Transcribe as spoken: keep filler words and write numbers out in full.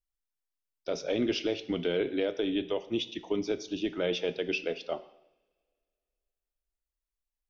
Das Ein-Geschlecht-Modell lehrte jedoch nicht die grundsätzliche Gleichheit der Geschlechter.